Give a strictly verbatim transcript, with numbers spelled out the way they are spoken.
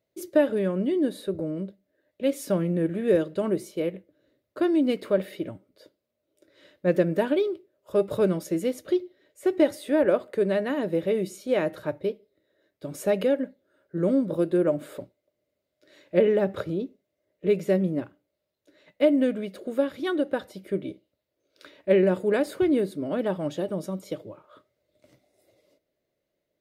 disparut en une seconde, laissant une lueur dans le ciel comme une étoile filante. Madame Darling, reprenant ses esprits, s'aperçut alors que Nana avait réussi à attraper, dans sa gueule, l'ombre de l'enfant. Elle la prit, l'examina. Elle ne lui trouva rien de particulier. Elle la roula soigneusement et la rangea dans un tiroir.